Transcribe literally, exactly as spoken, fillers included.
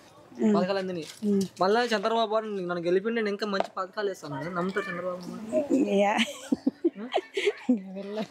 పథకాలు అందినాయి. మళ్ళీ చంద్రబాబు నన్ను గెలిపి నేను ఇంకా మంచి పథకాలు వేస్తాను. నమ్ముతారు చంద్రబాబు?